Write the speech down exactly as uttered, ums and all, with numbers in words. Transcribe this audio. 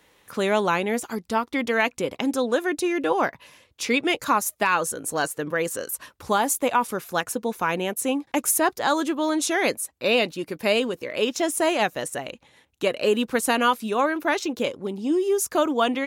Clear aligners are doctor-directed and delivered to your door. Treatment costs thousands less than braces. Plus, they offer flexible financing, accept eligible insurance, and you can pay with your H S A F S A. Get eighty percent off your impression kit when you use code WONDERY